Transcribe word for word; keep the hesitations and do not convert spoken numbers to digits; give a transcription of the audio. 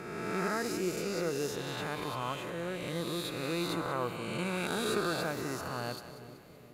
and it was way too powerful. I'm super excited to collapse.